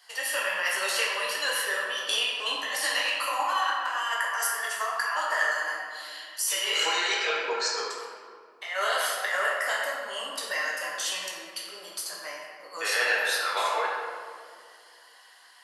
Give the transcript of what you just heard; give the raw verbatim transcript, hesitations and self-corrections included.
do filme, mas eu gostei muito do filme e me impressionei com a, a capacidade vocal dela, né? Seria... Foi aí que ela me conquistou. Ela, ela canta muito bem, ela tem um timbre muito bonito também. Eu gostei. É, é uma coisa.